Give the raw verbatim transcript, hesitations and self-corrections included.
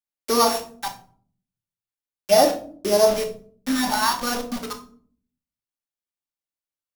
يا رب معاك برضه.